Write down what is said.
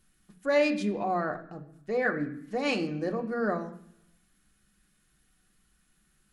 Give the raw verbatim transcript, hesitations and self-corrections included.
Afraid you are a very vain little girl.